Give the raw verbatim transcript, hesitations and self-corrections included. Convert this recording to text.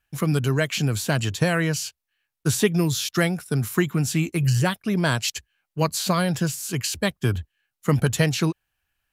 From the direction of Sagittarius, the signal's strength and frequency exactly matched what scientists expected from potential